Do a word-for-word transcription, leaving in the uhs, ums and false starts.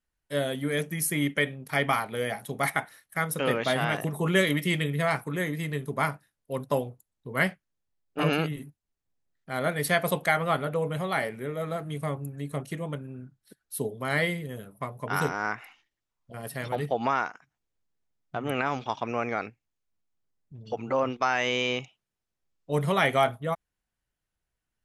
เอ่อ ยู เอส ดี ซี เป็นไทยบาทเลยอ่ะถูกป่ะข้ามสเออเต็ปไปใช่ใช่ไหมคุณคุณเลือกอีกวิธีหนึ่งใช่ป่ะคุณเลือกอีกวิธีหนึ่งถูกป่ะโอนตรงถูกไหมอืเท่าที่มอ่าแล้วในแชร์ประสบการณ์มาก่อนแล้วโดนไปเท่าไหร่หรือแล้วแล้วมีความมีความคิดว่ามันสูงไหมเออความความอ่รู้สึกาอ่าแชร์ของมาดิผมอ่ะแป๊บหนึ่งนะผมขอคำนวณก่อนอืผมโดนมไปโอนเท่าไหร่ก่อนยอด